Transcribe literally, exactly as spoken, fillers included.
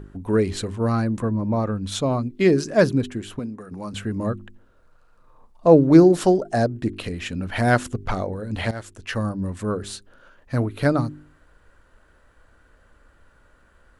grace of rhyme from a modern song is, as Mister Swinburne once remarked, a willful abdication of half the power and half the charm of verse, and we cannot